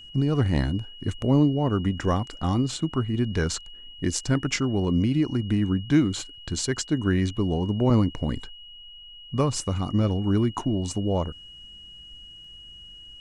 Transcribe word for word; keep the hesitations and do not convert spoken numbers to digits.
On the other hand, if boiling water be dropped on the superheated disc, its temperature will immediately be reduced to six degrees below the boiling point. Thus, the hot metal really cools the water.